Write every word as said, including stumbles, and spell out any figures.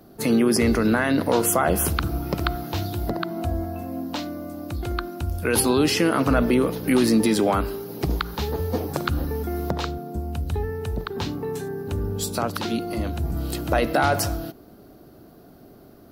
You can use Android nine or five. Resolution, I'm gonna be using this one. Start V M. Like that,